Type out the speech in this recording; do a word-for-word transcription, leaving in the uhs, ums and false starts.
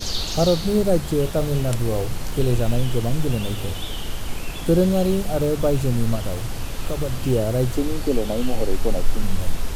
भारतनि राज्यो तामिलनाडुआव गेलेजानाय गोबां गेलेनायफोर। दोरोङारि आरो बायजोनि मादाव काबाड्डिया रायजोनि गेलेनाय महरै गनायथि मोननाय।